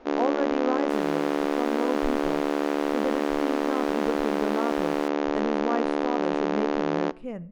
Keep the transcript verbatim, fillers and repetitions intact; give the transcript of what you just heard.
already rising there to some low people, so that it pleased not Edith and Donatus that his wife's father should make him their kin.